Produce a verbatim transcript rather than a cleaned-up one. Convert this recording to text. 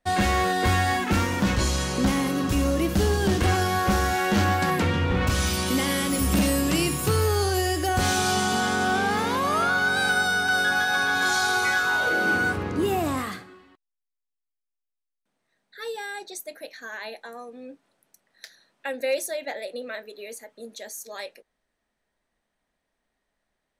Just a quick hi. Um, I'm very sorry that lately my videos have been just like